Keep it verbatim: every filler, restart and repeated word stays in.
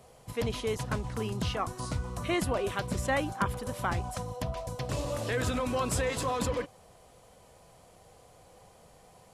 finishes and clean shots. Here's what he had to say after the fight. It was a number one seed, so I was up with